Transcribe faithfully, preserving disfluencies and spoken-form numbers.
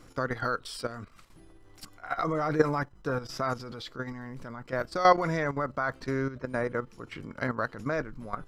thirty hertz. So I, I didn't like the size of the screen or anything like that. So I went ahead and went back to the native, which is a recommended one.